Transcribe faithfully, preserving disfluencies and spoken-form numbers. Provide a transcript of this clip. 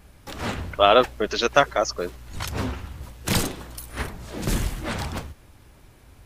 Claro, o importante é atacar as coisas.